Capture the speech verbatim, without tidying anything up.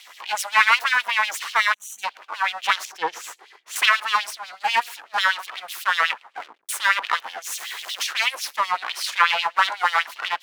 Because wherever there is hardship or injustice, Salvos will live, love, and fight, serve others to transform Australia one life at a